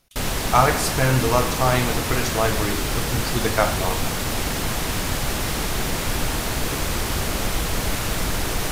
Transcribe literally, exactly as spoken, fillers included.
Alex spends a lot of time at the British Library looking through the catalogue.